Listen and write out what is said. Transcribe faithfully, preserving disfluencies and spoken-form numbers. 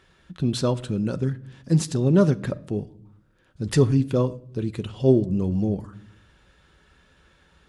himself to another and still another cupful, until he felt that he could hold no more.